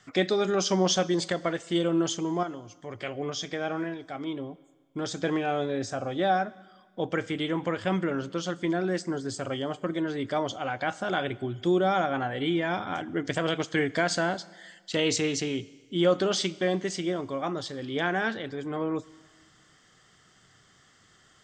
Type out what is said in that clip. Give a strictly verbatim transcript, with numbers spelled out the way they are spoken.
¿Por qué todos los Homo sapiens que aparecieron no son humanos? Porque algunos se quedaron en el camino, no se terminaron de desarrollar, o prefirieron, por ejemplo, nosotros al final nos desarrollamos porque nos dedicamos a la caza, a la agricultura, a la ganadería, a, empezamos a construir casas, sí, sí, sí, y otros simplemente siguieron colgándose de lianas, entonces no evolucionaron.